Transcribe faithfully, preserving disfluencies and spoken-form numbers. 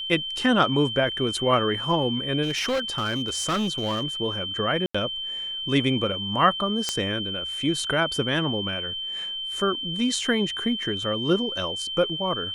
It cannot move back to its watery home, and in a short time the sun's warmth will have dried it up, leaving but a mark on the sand and a few scraps of animal matter. For these strange creatures are little else but water.